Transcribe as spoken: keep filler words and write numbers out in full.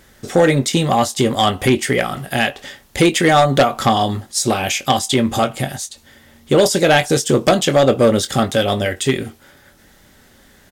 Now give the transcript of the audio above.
supporting Team Ostium on Patreon at patreon.com slash Ostium Podcast. You'll also get access to a bunch of other bonus content on there too.